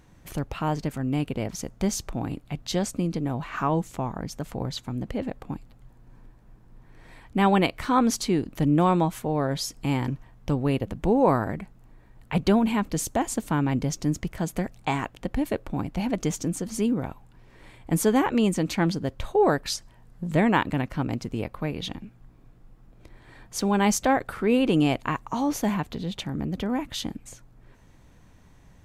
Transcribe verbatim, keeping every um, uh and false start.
if they're positive or negatives. At this point, I just need to know how far is the force from the pivot point. Now, when it comes to the normal force and the weight of the board, I don't have to specify my distance because they're at the pivot point. They have a distance of zero. And so that means in terms of the torques, they're not going to come into the equation. So when I start creating it, I also have to determine the directions.